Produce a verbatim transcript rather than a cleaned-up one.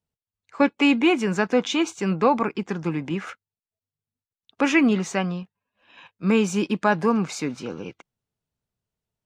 Хоть ты и беден, зато честен, добр и трудолюбив. Поженились они. Мэйзи и по дому все делает.